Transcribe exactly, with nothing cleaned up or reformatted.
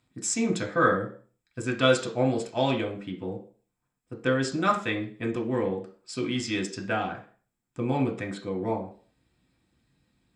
It seemed to her, as it does to almost all young people, that there is nothing in the world so easy as to die, the moment things go wrong.